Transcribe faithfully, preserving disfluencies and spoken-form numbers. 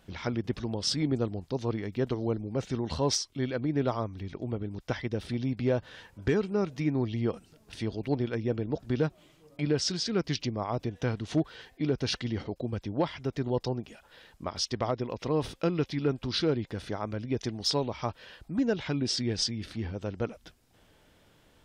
الحل الدبلوماسي من المنتظر أن يدعو الممثل الخاص للأمين العام للأمم المتحدة في ليبيا برناردينو ليون في غضون الأيام المقبلة إلى سلسلة اجتماعات تهدف إلى تشكيل حكومة وحدة وطنية مع استبعاد الأطراف التي لن تشارك في عملية المصالحة من الحل السياسي في هذا البلد.